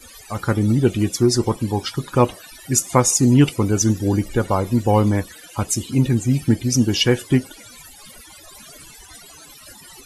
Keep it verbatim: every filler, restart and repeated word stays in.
Akademie der Diözese Rottenburg-Stuttgart ist fasziniert von der Symbolik der beiden Bäume, hat sich intensiv mit diesen beschäftigt